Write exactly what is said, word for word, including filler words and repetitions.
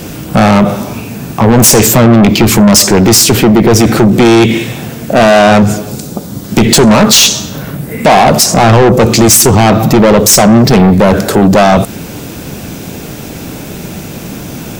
uh, I won't say finding a cure for muscular dystrophy because it could be uh, a bit too much, but I hope at least to have developed something that could uh,